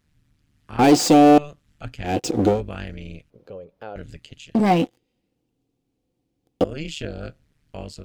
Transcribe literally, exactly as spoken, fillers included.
I saw a cat go by me going out of the kitchen. Right. Alicia also